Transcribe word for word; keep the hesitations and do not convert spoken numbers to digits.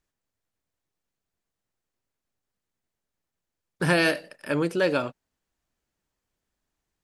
É, é muito legal.